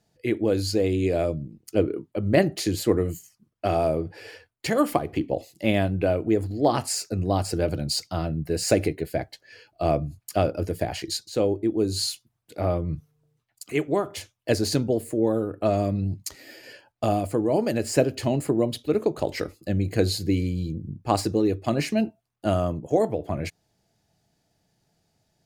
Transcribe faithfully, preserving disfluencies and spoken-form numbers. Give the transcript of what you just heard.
it was a, um, a, a meant to sort of uh, terrify people. And uh, we have lots and lots of evidence on the psychic effect um, uh, of the fasces. So it was, um, it worked as a symbol for um, uh, for Rome, and it set a tone for Rome's political culture. And because the possibility of punishment, um, horrible punishment,